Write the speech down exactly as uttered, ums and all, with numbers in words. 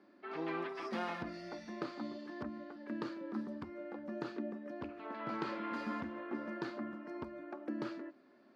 pour ça.